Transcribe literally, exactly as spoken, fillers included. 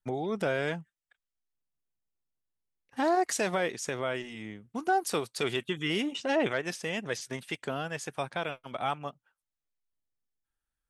Muda, é. É que você vai, você vai mudando seu, seu jeito de vista, é, e vai descendo, vai se identificando, aí você fala, caramba, a,